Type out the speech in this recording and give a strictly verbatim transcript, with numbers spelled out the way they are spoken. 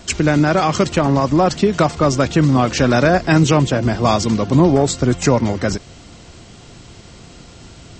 Bilənləri axır ki anladılar ki, Qafqazdakı münaqişələrə əncam çəkmək lazımdır. Bunu Wall Street Journal qəzeti